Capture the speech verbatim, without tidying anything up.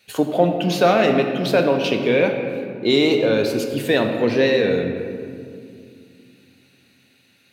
Il faut prendre tout ça et mettre tout ça dans le shaker. Et euh, c'est ce qui fait un projet... Euh,